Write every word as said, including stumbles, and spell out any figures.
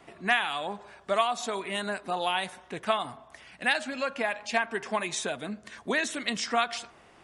now, but also in the life to come. And as we look at chapter twenty-seven, wisdom instructs